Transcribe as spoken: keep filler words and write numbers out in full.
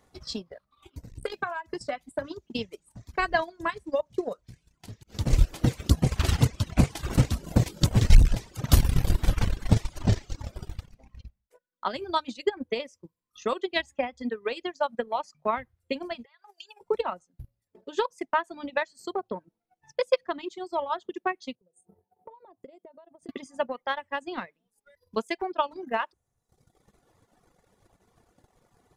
Metida. Sem falar que os chefes são incríveis, cada um mais louco que o outro. Além do nome gigantesco, Schrodinger's Cat and the Raiders of the Lost Quark tem uma ideia no mínimo curiosa. O jogo se passa no universo subatômico, especificamente em um zoológico de partículas. Com uma treta, agora você precisa botar a casa em ordem. Você controla um gato